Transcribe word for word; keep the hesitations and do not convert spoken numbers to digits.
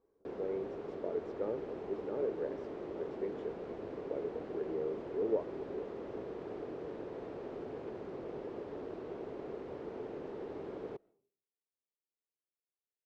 Plains spotted skunk is not at risk of extinction. Weatherbook Radio's Will Walker report.